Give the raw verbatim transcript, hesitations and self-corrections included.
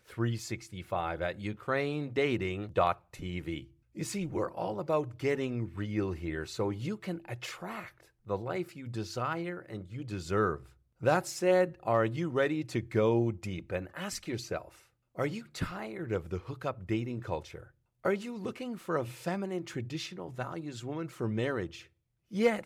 three sixty-five at ukraine dating dot t v. You see, we're all about getting real here so you can attract the life you desire and you deserve. That said, are you ready to go deep and ask yourself, are you tired of the hookup dating culture? Are you looking for a feminine, traditional values woman for marriage? Yet